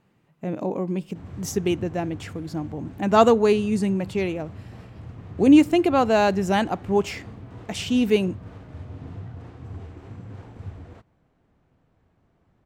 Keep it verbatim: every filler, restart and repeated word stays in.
um, or, or make it dissipate the damage, for example. And the other way, using material. When you think about the design approach, achieving